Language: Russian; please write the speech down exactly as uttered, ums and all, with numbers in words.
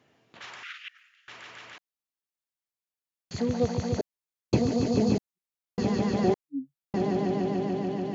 Поселок